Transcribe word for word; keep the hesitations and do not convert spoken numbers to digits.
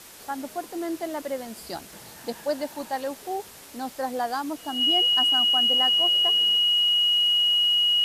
trabajando fuertemente en la prevención. Después de Futaleufú nos trasladamos también a San Juan de la Costa,